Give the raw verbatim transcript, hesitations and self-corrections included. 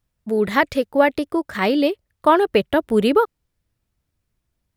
ବୁଢ଼ା ଠେକୁଆଟିକୁ ଖାଇଲେ କ'ଣ ପେଟ ପୂରିବ?